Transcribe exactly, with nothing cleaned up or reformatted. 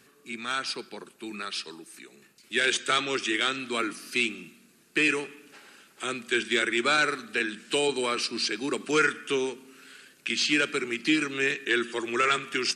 y más oportuna solución. Ya estamos llegando al fin, pero antes de arribar del todo a su seguro puerto, quisiera permitirme el formular ante usted